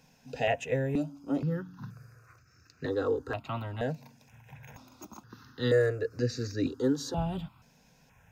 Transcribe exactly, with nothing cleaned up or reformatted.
patch area right here. And I got a little patch on there now. And this is the inside.